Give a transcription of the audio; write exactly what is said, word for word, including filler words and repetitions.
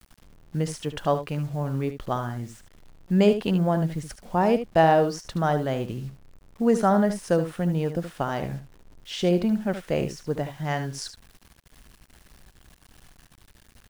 Mister Tulkinghorn replies, making one of his quiet bows to my lady, who is on a sofa near the fire, shading her face with a hand.